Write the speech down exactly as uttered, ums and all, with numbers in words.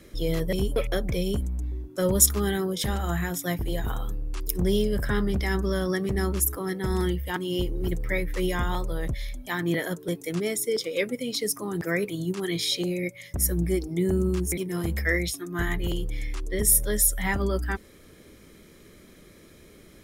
yeah, they update. But what's going on with y'all? How's life for y'all? Leave a comment down below. Let me know what's going on. If y'all need me to pray for y'all, or y'all need an uplifting message, or everything's just going great and you want to share some good news, you know, encourage somebody, let's let's have a little conversation.